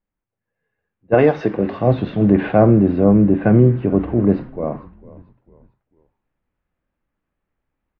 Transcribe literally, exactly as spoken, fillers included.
Derrière ces contrats, ce sont des femmes, des hommes, des familles qui retrouvent l'espoir.